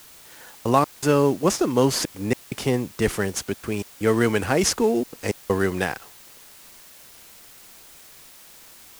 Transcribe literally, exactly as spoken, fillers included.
Alonzo, what's the most significant difference between your room in high school and your room now?